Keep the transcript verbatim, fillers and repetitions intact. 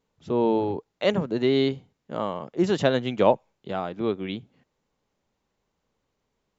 So end of the day, uh, it's a challenging job. Yeah, I do agree.